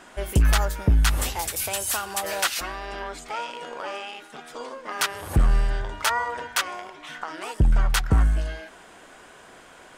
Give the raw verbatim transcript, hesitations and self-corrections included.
If he close me, at the same time I won't. Don't stay away for too long. Don't go to bed. I'll make a cup of coffee.